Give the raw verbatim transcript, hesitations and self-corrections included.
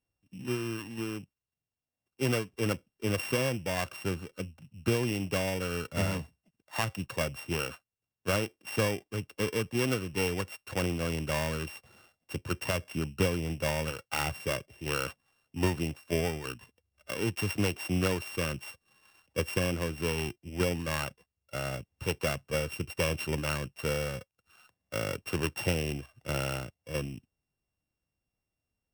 you're you're in a in a in a sandbox of a billion dollar uh, mm-hmm. hockey clubs here, right? So, like at the end of the day, what's twenty million dollars to protect your billion dollar asset here moving forward? It just makes no sense that San Jose will not uh, pick up a substantial amount uh, uh, to retain uh, and